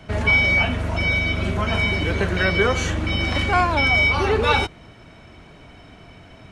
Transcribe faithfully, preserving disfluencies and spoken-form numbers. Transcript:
Ile ty grabiesz?